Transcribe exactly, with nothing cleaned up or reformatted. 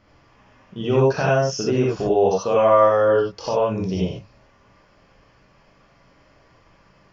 You can sleep her Tony.